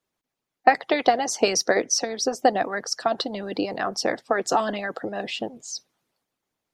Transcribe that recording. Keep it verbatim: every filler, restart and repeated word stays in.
Actor Dennis Haysbert serves as the network's continuity announcer for its on-air promotions.